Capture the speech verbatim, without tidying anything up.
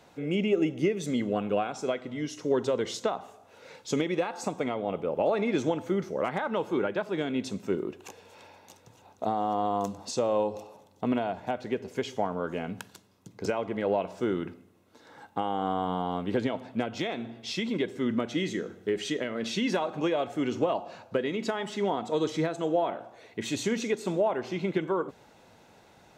immediately gives me one glass that I could use towards other stuff. So maybe that's something I want to build. All I need is one food for it. I have no food. I definitely going to need some food. Um, so I'm going to have to get the fish farmer again, because that'll give me a lot of food. Um, because, you know, now Jen, she can get food much easier. If she, and she's out completely out of food as well. But anytime she wants, although she has no water, if she, as soon as she gets some water, she can convert.